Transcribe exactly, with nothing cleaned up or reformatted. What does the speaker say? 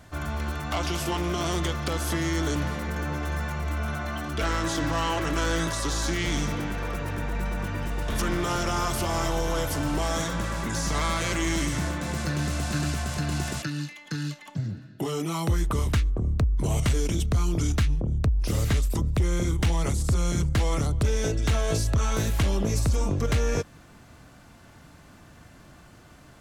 I just wanna get that feeling, dance around in ecstasy. Every night I fly away from my anxiety. When I wake up, my head is pounding. Try to forget what I said, what I did last night. Call me stupid.